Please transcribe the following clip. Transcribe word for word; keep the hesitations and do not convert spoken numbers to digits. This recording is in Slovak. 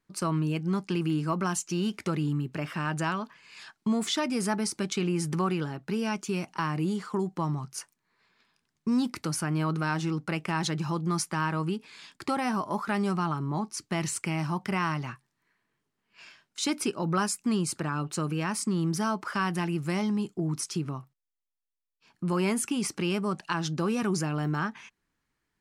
jednotlivých oblastí, ktorými prechádzal, mu všade zabezpečili zdvorilé prijatie a rýchlu pomoc. Nikto sa neodvážil prekážať hodnostárovi, ktorého ochraňovala moc perského kráľa. Všetci oblastní správcovia s ním zaobchádzali veľmi úctivo. Vojenský sprievod až do Jeruzalema